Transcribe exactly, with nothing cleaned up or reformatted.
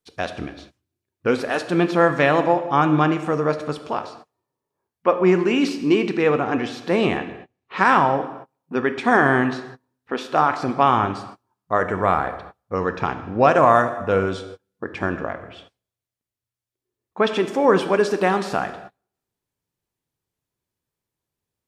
estimates. Those estimates are available on Money for the Rest of Us Plus. But we at least need to be able to understand how the returns for stocks and bonds are derived over time. What are those return drivers? Question four is, what is the downside?